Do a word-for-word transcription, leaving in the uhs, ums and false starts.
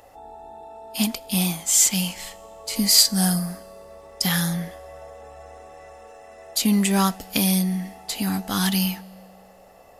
it is safe to slow down, to drop in to your body